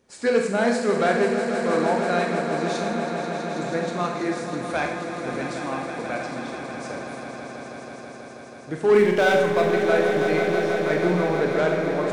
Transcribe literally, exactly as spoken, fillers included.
Still, it's nice to have batted for a long time in a position whose benchmark is, in fact, the benchmark for batsmanship itself. Before he retired from public life in the eighties, I do know that Bradman was